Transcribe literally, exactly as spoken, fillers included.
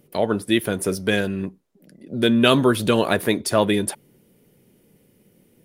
Auburn's defense has been, the numbers don't, I think, tell the entire